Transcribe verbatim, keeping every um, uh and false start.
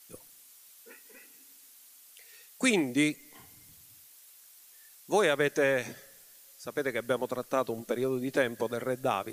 Quindi voi avete, sapete che abbiamo trattato un periodo di tempo del re David,